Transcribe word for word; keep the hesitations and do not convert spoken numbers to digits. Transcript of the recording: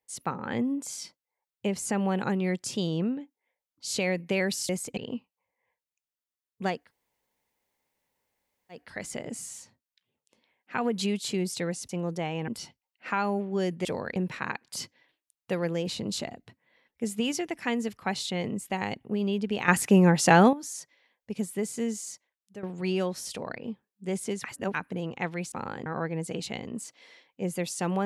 respond if someone on your team shared their story, like, like Chris's? How would you choose to respond single day, and how would the story impact the relationship? Because these are the kinds of questions that we need to be asking ourselves, because this is the real story. This is what's happening every day in our organizations. Is there someone